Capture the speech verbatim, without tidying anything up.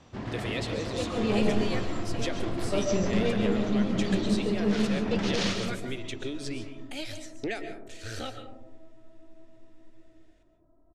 De V S is jacuzzi. Jacuzzi, ja, dat heb ik. Ja, familie jacuzzi. Echt? Ja. Grappig.